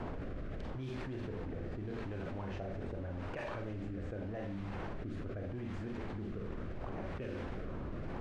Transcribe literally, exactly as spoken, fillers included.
détruire ce bloc. C'est là qu'il a le moins cher cette semaine. quatre-vingt-dix-neuf cents la ligne. Et ça peut faire deux virgule dix-huit kilos de